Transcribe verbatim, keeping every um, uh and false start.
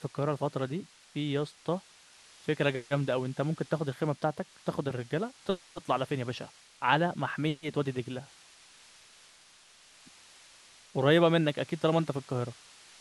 في القاهره الفتره دي في يا اسطى فكره جامده قوي. انت ممكن تاخد الخيمه بتاعتك، تاخد الرجاله، تطلع على فين يا باشا؟ على محميه وادي دجله، قريبه منك اكيد طالما انت في القاهره.